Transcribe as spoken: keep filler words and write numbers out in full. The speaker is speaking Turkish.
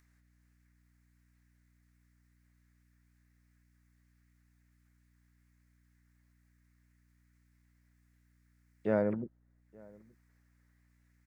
Yani bu